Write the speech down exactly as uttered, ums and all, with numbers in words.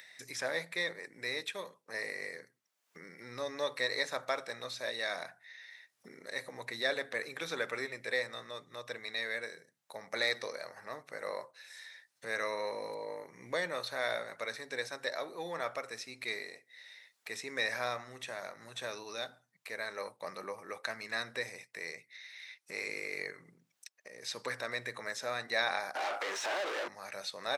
Y sabes que, de hecho, eh, no, no, que esa parte no se haya, es como que ya le, per- incluso le perdí el interés, no, no, no terminé de ver completo, digamos, ¿no? Pero, pero, bueno, o sea, me pareció interesante. Ah, hubo una parte sí que, que sí me dejaba mucha, mucha duda, que eran los, cuando los, los caminantes, este, eh, eh, supuestamente comenzaban ya a, a pensar, digamos, a razonar.